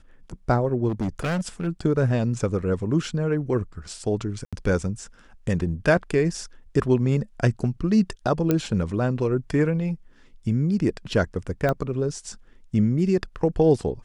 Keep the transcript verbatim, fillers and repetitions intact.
The power will be transferred to the hands of the revolutionary workers, soldiers, and peasants, and in that case, it will mean a complete abolition of landlord tyranny, immediate check of the capitalists, immediate proposal